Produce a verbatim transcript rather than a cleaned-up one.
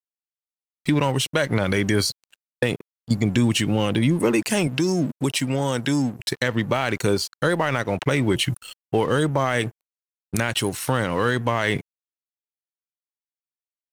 People don't respect now. They just think you can do what you want to do. You really can't do what you want to do to everybody, because everybody not going to play with you, or everybody not your friend, or everybody